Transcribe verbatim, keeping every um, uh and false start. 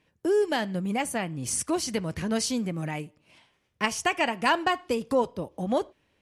ウーマンの皆さんに少しでも楽しんでもらい、明日から頑張っていこうと思って